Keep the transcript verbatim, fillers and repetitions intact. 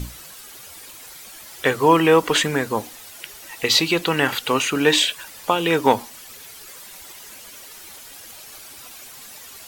Εγώ λέω πως είμαι εγώ. Εσύ για τον εαυτό σου λες πάλι εγώ.